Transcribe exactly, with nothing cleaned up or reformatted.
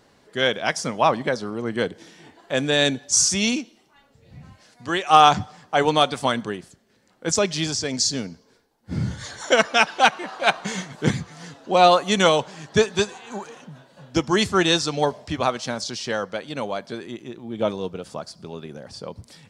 Good, excellent. Wow, you guys are really good. And then C, brief, uh, I will not define brief. It's like Jesus saying soon. Well, you know, the, the, the briefer it is, the more people have a chance to share. But you know what? It, it, we got a little bit of flexibility there. So